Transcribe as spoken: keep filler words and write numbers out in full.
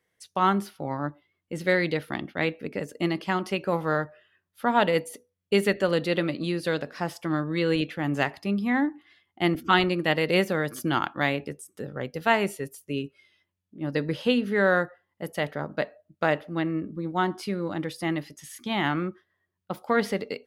response for is very different, right? Because in account takeover fraud, it's, is it the legitimate user, the customer really transacting here, and finding that it is or it's not, right? It's the right device, it's the, you know, the behavior, et cetera. But but when we want to understand if it's a scam, of course, it,